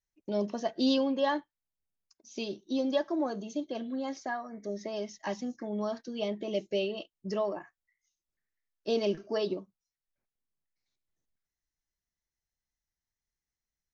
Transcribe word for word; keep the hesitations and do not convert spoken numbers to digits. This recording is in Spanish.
No pasa. Y un día, sí, y un día como dicen que es muy alzado, entonces hacen que un nuevo estudiante le pegue droga en el cuello.